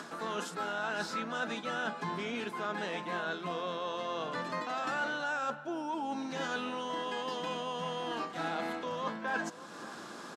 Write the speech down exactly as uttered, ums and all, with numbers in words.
Ως τα σημαδιά ήρθαμε γυαλό, αλλά που μυαλό κι αυτό κατσ...